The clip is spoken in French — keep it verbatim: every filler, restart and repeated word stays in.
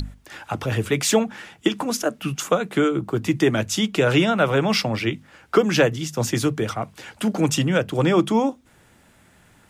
Après réflexion, il constate toutefois que, côté thématique, rien n'a vraiment changé. Comme jadis dans ses opéras, tout continue à tourner autour